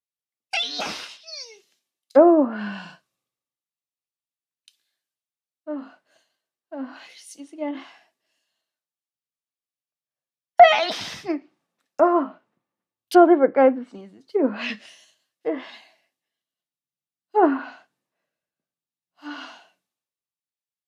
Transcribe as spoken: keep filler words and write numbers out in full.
Oh. Oh. Oh, sneeze again. Oh. It's all different kinds of sneezes, too. Oh.